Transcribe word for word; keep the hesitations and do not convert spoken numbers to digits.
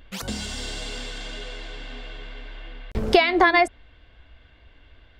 cantt थाना